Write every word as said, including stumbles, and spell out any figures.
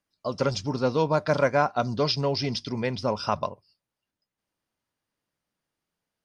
El transbordador va carregar amb dos nous instruments del Hubble.